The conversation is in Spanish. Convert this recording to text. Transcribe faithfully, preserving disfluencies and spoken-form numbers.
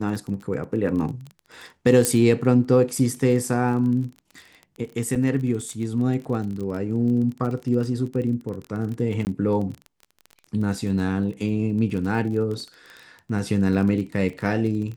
una vez como que voy a pelear, no. Pero sí de pronto existe esa, mm, e- ese nerviosismo de cuando hay un partido así súper importante, ejemplo, Nacional eh, Millonarios, Nacional América de Cali,